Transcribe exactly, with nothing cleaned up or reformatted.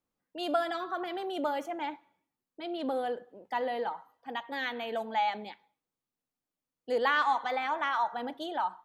มีเบอร์น้องเขาไหมไม่มีเบอร์ใช่ไหมไม่มีเบอร์กันเลยเหรอพนักงานในโรงแรมเนี่ยหรือลาออกไปแล้วลาออกไปเมื่อกี้เหรอ